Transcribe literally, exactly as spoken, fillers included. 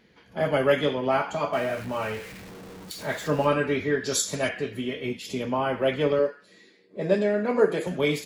I have my regular laptop. I have my extra monitor here just connected via H D M I regular. And then there are a number of different ways